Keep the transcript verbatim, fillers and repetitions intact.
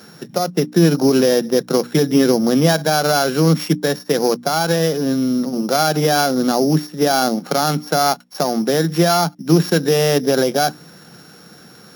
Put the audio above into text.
toate târgurile de profil din România, dar a ajuns și peste hotare în Ungaria, în Austria, în Franța sau în Belgia, dusă de delegații